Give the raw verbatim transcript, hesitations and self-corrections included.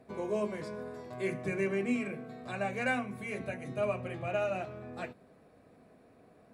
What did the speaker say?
Gómez este, de venir a la gran fiesta que estaba preparada aquí.